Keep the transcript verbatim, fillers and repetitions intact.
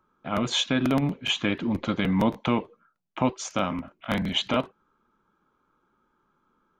Die Ausstellung steht unter dem Motto „Potsdam, eine Stadt.